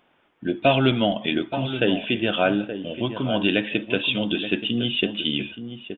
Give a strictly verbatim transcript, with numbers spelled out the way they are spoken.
Le Parlement et le Conseil fédéral ont recommandé l'acceptation de cette initiative.